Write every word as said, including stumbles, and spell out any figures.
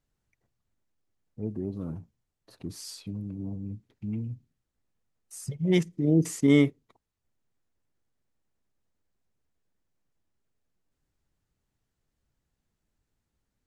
Meu Deus, mano. Esqueci o nome aqui. Sim, sim, sim.